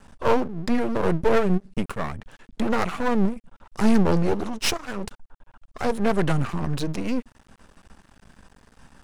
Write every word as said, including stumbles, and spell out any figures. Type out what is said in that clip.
"Oh, dear Lord Baron," he cried, "do not harm me. I am only a little child. I have never done harm to thee."